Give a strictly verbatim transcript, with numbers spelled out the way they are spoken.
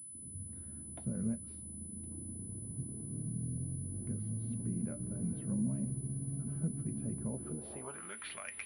So let's get some speed up then this runway and hopefully take off and see what it looks like.